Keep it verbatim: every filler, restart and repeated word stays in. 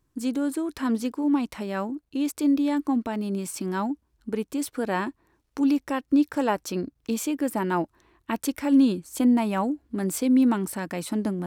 जिद'जौ थामजिगु मायथाइयाव east India कम्पानीनि सिङाव ब्रिटिशफोरा पुलिकातनि खोलाथिं एसे गोजानाव, आथिखालनि चेन्नाईआव मोनसे मिमांसा गायसनदोंमोन।